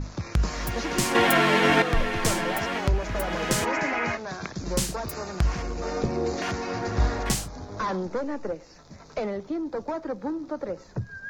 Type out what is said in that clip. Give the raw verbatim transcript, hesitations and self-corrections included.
Nosotros con Alaska hemos pagado esta mañana del cuatro de marzo. Antena tres, en el ciento cuatro punto tres.